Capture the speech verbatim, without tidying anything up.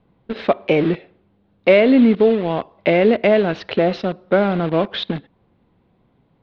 for alle. Alle niveauer, alle aldersklasser, børn og voksne.